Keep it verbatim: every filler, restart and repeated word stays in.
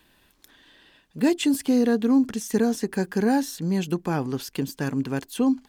Гатчинский аэродром простирался как раз между Павловским старым дворцом